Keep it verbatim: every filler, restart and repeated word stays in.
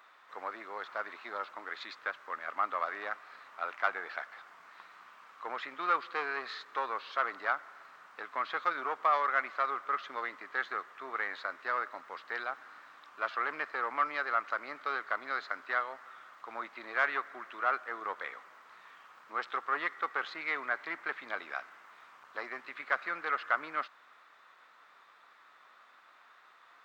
Como digo, está dirigido a los congresistas, pone Armando Abadía, alcalde de Jaca. Como sin duda ustedes todos saben ya, el Consejo de Europa ha organizado el próximo veintitrés de octubre en Santiago de Compostela la solemne ceremonia de lanzamiento del Camino de Santiago como itinerario cultural europeo. Nuestro proyecto persigue una triple finalidad: la identificación de los caminos